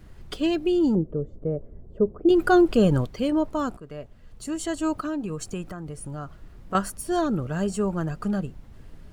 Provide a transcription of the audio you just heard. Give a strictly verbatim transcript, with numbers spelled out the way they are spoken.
警備員として食品関係のテーマパークで駐車場管理をしていたんですが、バスツアーの来場がなくなり、